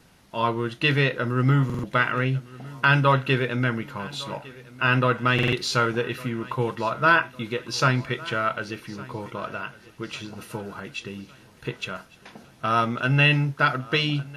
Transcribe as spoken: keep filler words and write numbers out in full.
I would give it a removable battery, and I'd give it a memory card slot, and I'd make it so that if you record like that, you get the same picture as if you record like that, which is the full H D picture. Um, and then that would be